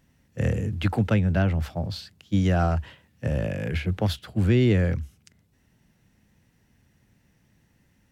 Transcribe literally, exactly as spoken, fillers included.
euh, du compagnonnage en France, qui a, euh, je pense, trouvé... Euh,